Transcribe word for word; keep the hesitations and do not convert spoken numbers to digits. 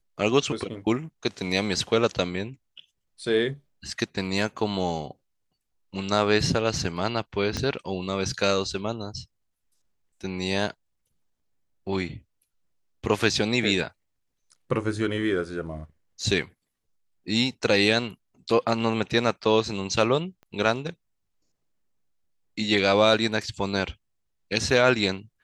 Algo Pues súper sí. cool que tenía mi escuela también Sí. es que tenía como una vez a la semana, puede ser, o una vez cada dos semanas. Tenía, uy, profesión y ¿Qué? vida. Profesión y vida se llamaba. Sí. Y traían, to- ah, nos metían a todos en un salón grande y llegaba alguien a exponer. Ese alguien